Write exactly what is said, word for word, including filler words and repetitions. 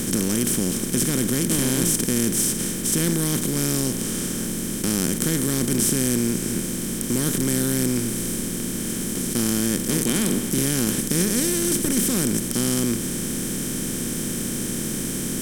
delightful. It's got a great cast. It's Sam Rockwell, uh, Craig Robinson, Mark Maron. Uh, oh, wow. Yeah, it, it was pretty fun. Um,